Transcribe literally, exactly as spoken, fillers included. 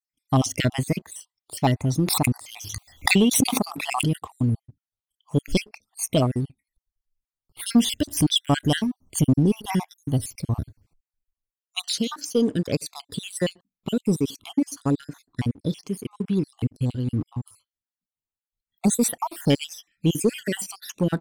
Ausgabe sechs, zweitausendzwanzig. Gelesen von Claudia Kuhn. Rubrik Story. Vom Spitzensportler zum Mega-Investor. Mit Scharfsinn und Expertise baute sich Dennis Rolloff ein echtes Immobilienimperium auf. Es ist auffällig, wie sehr Leistungssport